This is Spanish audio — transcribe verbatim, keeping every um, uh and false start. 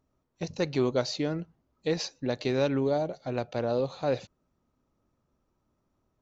Esta equivocación es la que da lugar a la paradoja de Fermat.